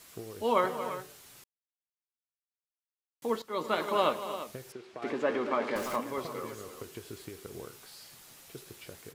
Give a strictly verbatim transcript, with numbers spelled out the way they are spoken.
Or Force Girls dot club. Because I do a podcast called Force Girls. Real quick, just to see if it works. Just to check it.